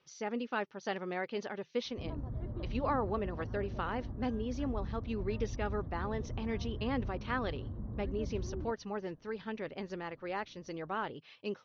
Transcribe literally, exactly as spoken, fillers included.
seventy-five percent of Americans are deficient in. If you are a woman over thirty-five, magnesium will help you rediscover balance, energy, and vitality. Magnesium supports more than three hundred enzymatic reactions in your body, including